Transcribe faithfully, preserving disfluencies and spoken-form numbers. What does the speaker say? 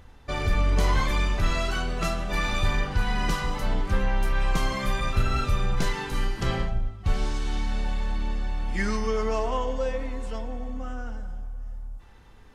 You were always on my